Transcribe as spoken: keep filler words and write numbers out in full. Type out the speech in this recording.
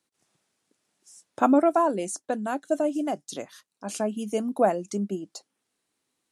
Pa mor ofalus bynnag fyddai hi'n edrych, allai hi ddim gweld dim byd.